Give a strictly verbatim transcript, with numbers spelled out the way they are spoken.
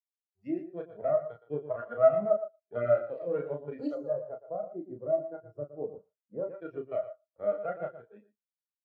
действовать в рамках той программы, которую он представляет как партия и в рамках закона. Я скажу так, так как это